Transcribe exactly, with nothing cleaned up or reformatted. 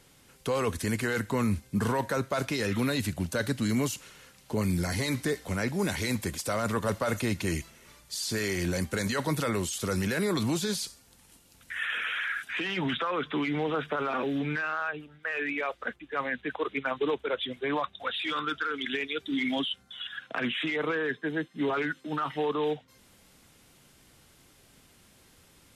todo lo que tiene que ver con Rock al Parque y alguna dificultad que tuvimos con la gente, con alguna gente que estaba en Rock al Parque y que se la emprendió contra los Transmilenio, los buses. Sí, Gustavo, estuvimos hasta la una y media prácticamente coordinando la operación de evacuación de Transmilenio. Tuvimos al cierre de este festival un aforo